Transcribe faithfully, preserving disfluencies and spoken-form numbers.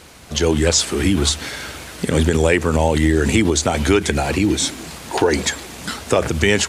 Joe Yesufu, he was, you know, he's been laboring all year, and he was not good tonight. He was great. Thought the bench